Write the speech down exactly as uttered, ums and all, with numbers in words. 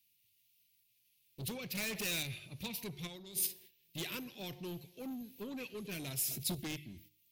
Und so erteilt der Apostel Paulus die Anordnung, ohne Unterlass zu beten.